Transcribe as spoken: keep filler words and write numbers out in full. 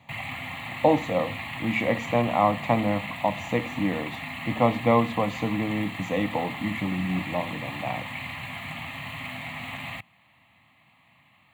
Also, we should extend our tenure of six years, because those who are severely disabled usually need longer than that.